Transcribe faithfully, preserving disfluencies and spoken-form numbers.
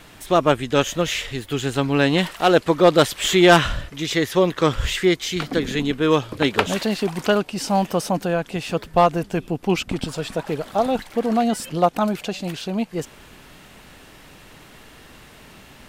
Słaba widoczność, jest duże zamulenie, ale pogoda sprzyja. Dzisiaj słonko świeci, także nie było najgorzej. Najczęściej butelki są to, są to jakieś odpady typu puszki czy coś takiego, ale w porównaniu z latami wcześniejszymi jest